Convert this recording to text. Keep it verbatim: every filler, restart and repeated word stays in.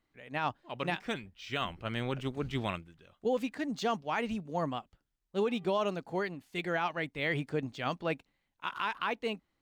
right now. Oh, but now, he couldn't jump. I mean, what did you, what did you want him to do? Well, if he couldn't jump, why did he warm up? Like, would he go out on the court and figure out right there he couldn't jump? Like, I, I think